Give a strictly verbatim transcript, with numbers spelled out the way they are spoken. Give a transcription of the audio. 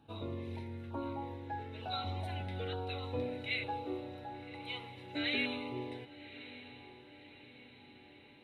뭔가 항상 그랬던 게 그냥 나의